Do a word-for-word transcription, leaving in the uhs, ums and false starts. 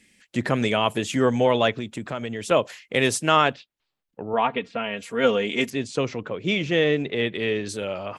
to come to the office, you are more likely to come in yourself. And it's not rocket science, really. It's it's social cohesion. It is uh,